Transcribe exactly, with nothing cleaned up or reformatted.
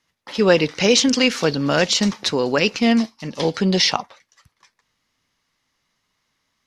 He waited patiently for the merchant to awaken and opened the shop.